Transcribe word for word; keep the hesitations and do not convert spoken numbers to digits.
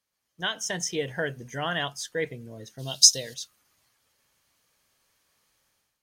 Not since he had heard the drawn-out scraping noise from upstairs.